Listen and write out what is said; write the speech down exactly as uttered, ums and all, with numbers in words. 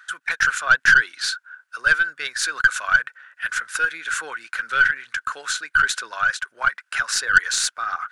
were petrified trees, eleven being silicified, and from thirty to forty converted into coarsely crystallised white calcareous spar.